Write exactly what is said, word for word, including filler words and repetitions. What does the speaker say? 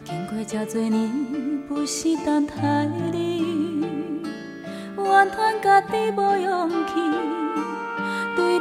经过这多年，不是等待你，怨叹家己无勇气。